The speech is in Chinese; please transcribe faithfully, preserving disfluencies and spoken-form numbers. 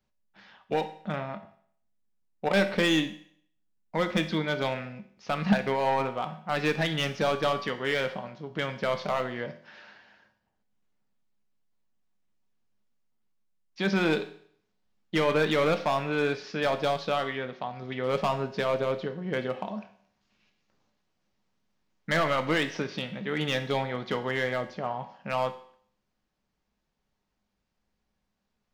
我嗯，我也可以，我也可以住那种三百多欧的吧，而且他一年只要交九个月的房租，不用交十二个月。就是有的有的房子是要交十二个月的房租，有的房子只要交九个月就好了。没有没有，不是一次性的，就一年中有九个月要交，然后